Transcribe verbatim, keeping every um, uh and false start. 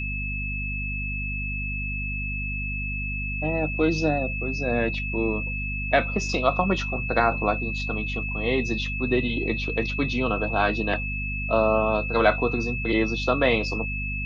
É, pois é, pois é, tipo. É porque assim, a forma de contrato lá que a gente também tinha com eles, eles poderiam, eles, eles podiam, na verdade, né? ah, trabalhar com outras empresas também, só não